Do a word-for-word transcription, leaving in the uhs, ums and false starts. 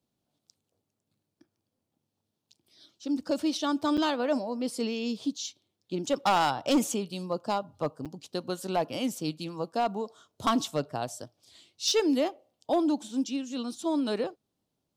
Şimdi kafayı şantanlar var ama o meseleye hiç girmeyeceğim. Aa, en sevdiğim vaka, bakın bu kitabı hazırlarken en sevdiğim vaka bu Punch vakası. Şimdi on dokuzuncu yüzyılın sonları